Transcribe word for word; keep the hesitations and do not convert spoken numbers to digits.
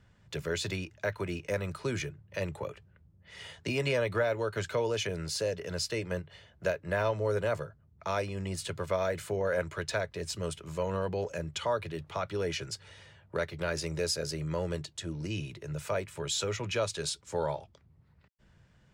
diversity, equity, and inclusion, end quote. The Indiana Grad Workers Coalition said in a statement that now more than ever, I U needs to provide for and protect its most vulnerable and targeted populations, recognizing this as a moment to lead in the fight for social justice for all.